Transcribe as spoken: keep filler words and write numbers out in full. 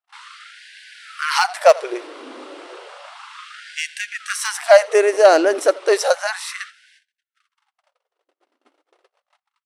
हात कापले. इथे तसंच काहीतरी झालं. सत्तावीस हजार